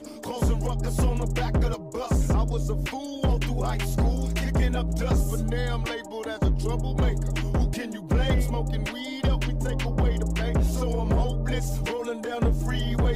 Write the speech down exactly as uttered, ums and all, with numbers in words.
causing ruckus on the back of the bus. I was a fool all through high school, kicking up dust, but now I'm labeled as a troublemaker. Who can you blame? Smoking weed help me take away the pain, so I'm hopeless, rolling down the freeway.